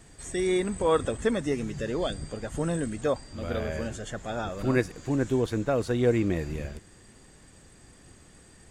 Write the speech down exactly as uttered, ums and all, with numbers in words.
Sí, no importa, usted me tiene que invitar igual, porque a Funes lo invitó, no bueno, creo que Funes haya pagado. ¿No? Funes, Funes estuvo sentado seis horas y media.